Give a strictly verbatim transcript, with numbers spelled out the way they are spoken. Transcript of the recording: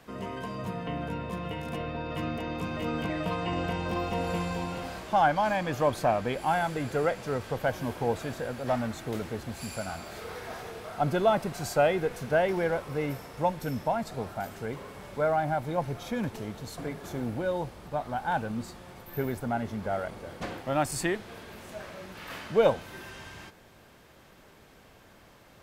Hi, my name is Rob Sowerby. I am the Director of Professional Courses at the London School of Business and Finance. I'm delighted to say that today we're at the Brompton Bicycle Factory, where I have the opportunity to speak to Will Butler Adams, who is the Managing Director. Very nice to see you. Will,